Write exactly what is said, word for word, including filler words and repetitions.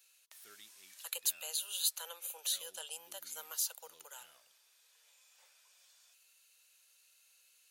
Aquests pesos estan en funció de l'índex de massa corporal.